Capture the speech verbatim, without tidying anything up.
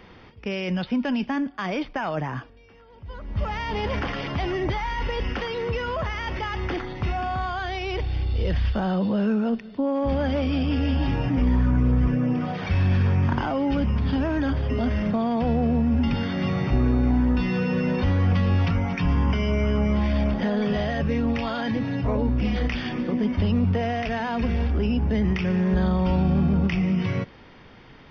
que nos sintonizan a esta hora. If I were a boy, I would turn off my phone, tell everyone it's broken, so they think that I was sleeping alone.